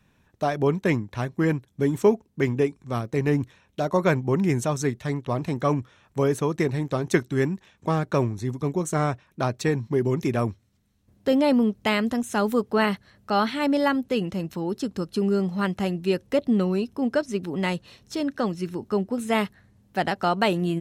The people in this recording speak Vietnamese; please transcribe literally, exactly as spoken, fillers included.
Tại bốn tỉnh Thái Nguyên, Vĩnh Phúc, Bình Định và Tây Ninh đã có gần bốn nghìn giao dịch thanh toán thành công với số tiền thanh toán trực tuyến qua Cổng Dịch vụ Công Quốc gia đạt trên mười bốn tỷ đồng. Tới ngày tám tháng sáu vừa qua, có hai mươi lăm tỉnh, thành phố trực thuộc Trung ương hoàn thành việc kết nối cung cấp dịch vụ này trên Cổng Dịch vụ Công Quốc gia và đã có bảy nghìn